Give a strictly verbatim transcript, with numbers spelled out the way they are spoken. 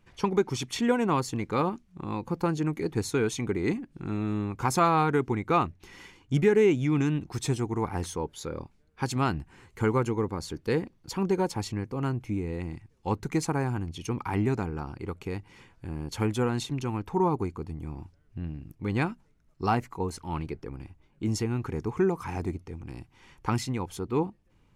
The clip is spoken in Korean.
천구백구십칠 년에 나왔으니까 어, 컷한 지는 꽤 됐어요, 싱글이. 음, 가사를 보니까 이별의 이유는 구체적으로 알 수 없어요. 하지만 결과적으로 봤을 때 상대가 자신을 떠난 뒤에 어떻게 살아야 하는지 좀 알려달라, 이렇게 에, 절절한 심정을 토로하고 있거든요. 음, 왜냐? Life goes on이기 때문에, 인생은 그래도 흘러가야 되기 때문에 당신이 없어도